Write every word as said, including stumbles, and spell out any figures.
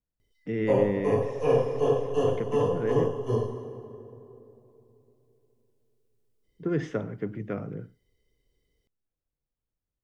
E... Hai capito, Valeria? Dove sta la capitale?